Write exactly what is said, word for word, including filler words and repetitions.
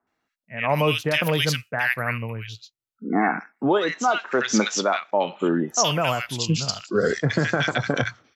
and almost definitely some background noises. Yeah. Well, it's not Christmas without fall breeze. Oh, no, absolutely not. Right.